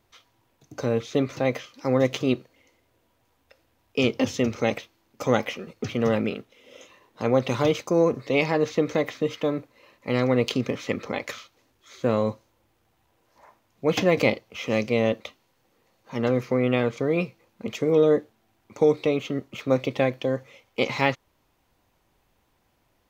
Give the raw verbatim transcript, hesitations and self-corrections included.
Because simplex, I want to keep it a simplex collection, if you know what I mean. I went to high school, they had a simplex system, and I want to keep it simplex. So, what should I get? Should I get another forty-nine oh three, a True Alert, Pull Station, Smoke Detector? It has